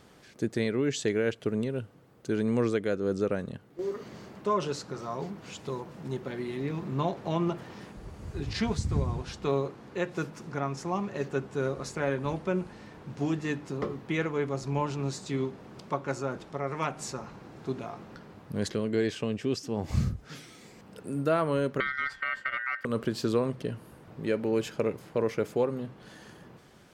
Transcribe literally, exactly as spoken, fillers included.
Ты тренируешься, играешь турниры? Ты же не можешь загадывать заранее. Тоже сказал, что не поверил, но он чувствовал, что этот Grand Slam, этот Australian Open будет первой возможностью показать, прорваться туда. Ну, если он говорит, что он чувствовал. Да, мы на предсезонке. Я был очень в хорошей форме.